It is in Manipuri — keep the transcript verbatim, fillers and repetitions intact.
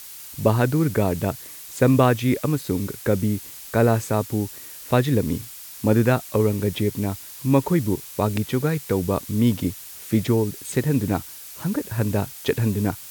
ꯕꯍꯥꯗꯨꯔꯒꯔꯗ ꯁꯝꯚꯥꯖꯤ ꯑꯃꯁꯨꯡ ꯀꯕꯤ ꯀꯂꯁꯄꯨ ꯐꯥꯖꯤꯜꯂꯝꯃꯤ, ꯃꯗꯨꯗ ꯑꯧꯔꯪꯒꯖꯦꯕꯅ ꯃꯈꯣꯏꯕꯨ ꯐꯥꯒꯤ ꯖꯣꯒꯥꯏ ꯇꯧꯕ ꯃꯤꯒꯤ ꯐꯤꯖꯣꯜ ꯁꯦꯠꯍꯟꯗꯨꯅ ꯍꯪꯒꯠ ꯍꯟꯗꯥ ꯆꯠꯍꯟꯗꯨꯅ